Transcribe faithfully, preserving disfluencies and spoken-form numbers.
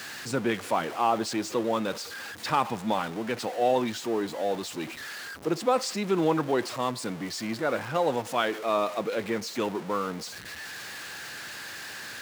is a big fight. Obviously, it's the one that's top of mind. We'll get to all these stories all this week. But it's about Stephen Wonderboy Thompson, B C. He's got a hell of a fight uh, against Gilbert Burns.